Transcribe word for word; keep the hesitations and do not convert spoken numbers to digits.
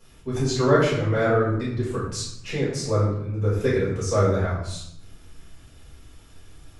with his direction a matter of indifference, chance led him into the thicket at the side of the house.